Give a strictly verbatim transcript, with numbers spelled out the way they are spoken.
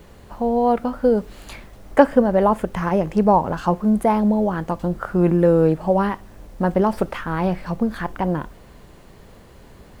โทษก็คือก็คือมันเป็นรอบสุดท้ายอย่างที่บอกแล้วเขาเพิ่งแจ้งเมื่อวานตอนกลางคืนเลยเพราะว่ามันเป็นรอบสุดท้ายเขาเพิ่งคัดกันอะ